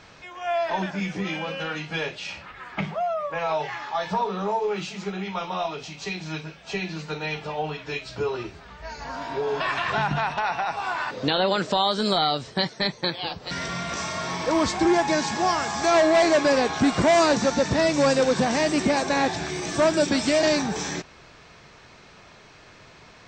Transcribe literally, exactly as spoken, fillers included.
O T P, one thirty bitch. Now, I told her the only way she's going to be my mom if she changes it, changes the name to Only Diggs Billy. Another one falls in love. It was three against one. No, wait a minute. Because of the Penguin, it was a handicap match from the beginning.